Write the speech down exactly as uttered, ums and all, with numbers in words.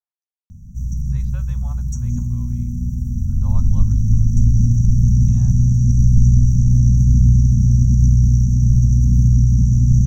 They said they wanted to make a movie, a dog lovers movie, and